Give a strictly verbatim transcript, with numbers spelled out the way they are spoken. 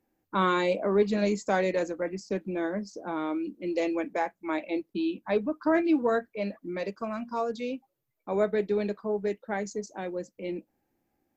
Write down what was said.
I originally started as a registered nurse um, and then went back to my N P. I currently work in medical oncology. However, during the COVID crisis, I was in